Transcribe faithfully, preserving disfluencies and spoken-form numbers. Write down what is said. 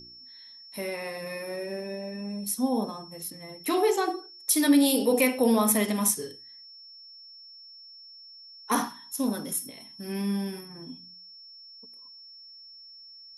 へえ、そうなんですね。京平さん、ちなみにご結婚はされてます？あ、そうなんですね。うーん。